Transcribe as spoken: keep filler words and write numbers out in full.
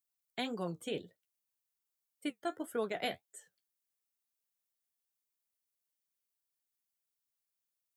En gång till. Titta på fråga ett.